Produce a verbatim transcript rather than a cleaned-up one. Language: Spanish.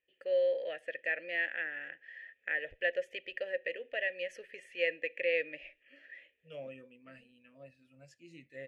o acercarme a, a, a los platos típicos de Perú, para mí es suficiente, créeme. No, yo me imagino, eso es una exquisitez.